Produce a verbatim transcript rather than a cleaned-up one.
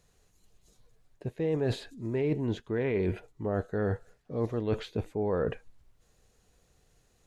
The famous "Maiden's Grave" marker overlooks the ford.